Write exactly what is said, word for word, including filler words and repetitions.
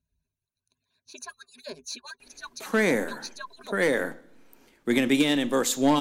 Prayer. Prayer. We're going to begin in verse one.